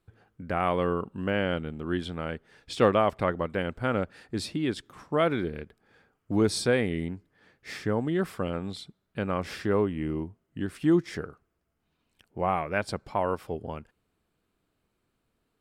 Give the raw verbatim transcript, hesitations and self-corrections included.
dollar man. And the reason I started off talking about Dan Penna is he is credited with saying, show me your friends and I'll show you your future. Wow, that's a powerful one.